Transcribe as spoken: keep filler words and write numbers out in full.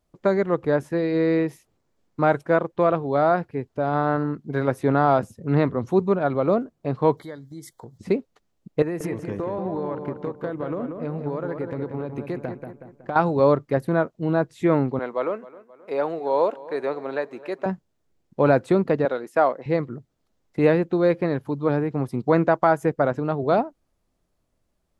Tagger lo que hace es marcar todas las jugadas que están relacionadas, un ejemplo, en fútbol al balón, en hockey al disco, ¿sí? Es decir, Ok, si todo jugador que toca el balón es un jugador al que tengo que poner una etiqueta. Cada jugador que hace una, una acción con el balón es un jugador que le tengo que poner la etiqueta o la acción que haya realizado. Ejemplo, si a veces tú ves que en el fútbol hace como cincuenta pases para hacer una jugada,